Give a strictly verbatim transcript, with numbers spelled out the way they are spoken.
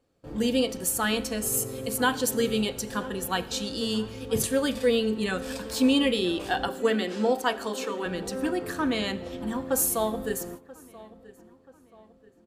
Leaving it to the scientists, it's not just leaving it to companies like G E, it's really bringing, you know, a community of women, multicultural women, to really come in and help us solve this